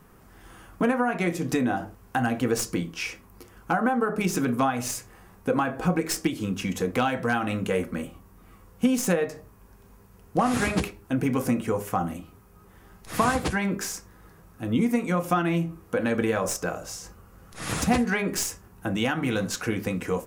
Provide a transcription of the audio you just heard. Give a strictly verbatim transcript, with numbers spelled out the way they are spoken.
Whenever I go to dinner and I give a speech, I remember a piece of advice that my public speaking tutor, Guy Browning, gave me. He said, one drink and people think you're funny. Five drinks and you think you're funny, but nobody else does. Ten drinks and the ambulance crew think you're